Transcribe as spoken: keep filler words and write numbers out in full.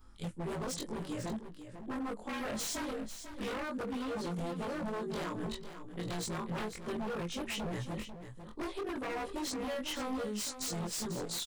if realistically given, would require a sum beyond the means of the available endowment, and does not like the mere Egyptian method, let him evolve his near Chinese set of symbols.